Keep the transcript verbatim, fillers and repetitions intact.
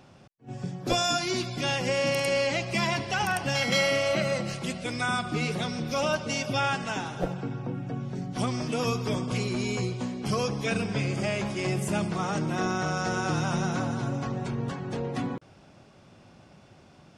कोई कहे कहता रहे कितना भी हमको दीवाना, हम लोगों की ठोकर में है ये जमाना।